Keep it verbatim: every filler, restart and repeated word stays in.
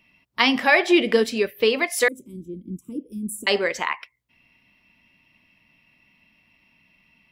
I encourage you to go to your favorite search engine and type in cyber attack.